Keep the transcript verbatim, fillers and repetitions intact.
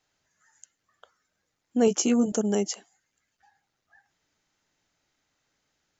найти в интернете